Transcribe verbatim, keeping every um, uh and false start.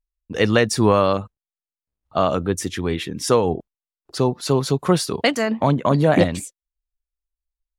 it led to a a, a good situation. So so so so Crystal, it did. on on your yes. end,